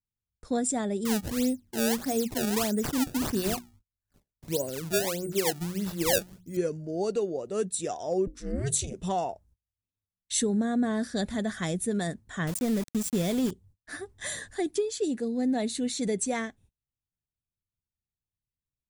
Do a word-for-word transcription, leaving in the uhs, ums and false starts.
脱下了一只乌黑锃亮的新皮鞋。反正这皮鞋也磨得我的脚直起泡。鼠妈妈和她的孩子们爬进了皮鞋里，还真是一个温暖舒适的家。